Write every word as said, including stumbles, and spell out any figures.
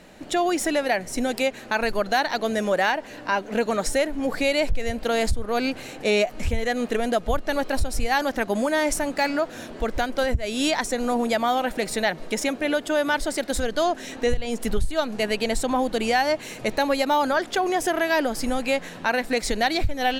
show y celebrar, sino que a recordar, a conmemorar, a reconocer mujeres que dentro de su rol eh, generan un tremendo aporte a nuestra sociedad, a nuestra comuna de San Carlos. Por tanto, desde ahí hacernos un llamado a reflexionar, que siempre el ocho de marzo, ¿cierto? Sobre todo desde la institución, desde quienes somos autoridades, estamos llamados no al show ni a hacer regalos, sino que a reflexionar y a generar